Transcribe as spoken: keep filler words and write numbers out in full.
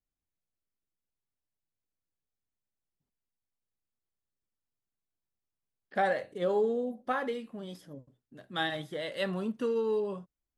Cara, eu parei com isso, mas é, é muito.